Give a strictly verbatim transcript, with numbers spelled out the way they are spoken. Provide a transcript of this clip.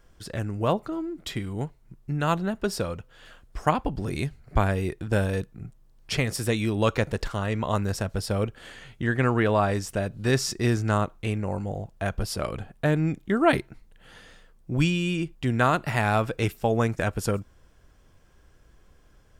And welcome to Not an Episode. Probably by the chances that you look at the time on this episode, you're going to realize that this is not a normal episode. And you're right. We do not have a full-length episode.